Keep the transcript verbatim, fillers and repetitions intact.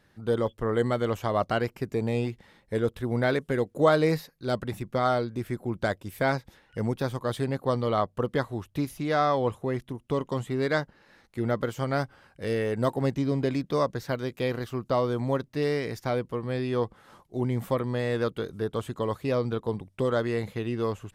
de los problemas de los avatares que tenéis en los tribunales, pero ¿cuál es la principal dificultad? Quizás en muchas ocasiones cuando la propia justicia o el juez instructor considera que una persona eh, no ha cometido un delito a pesar de que hay resultado de muerte, está de por medio un informe de, de toxicología donde el conductor había ingerido sustancias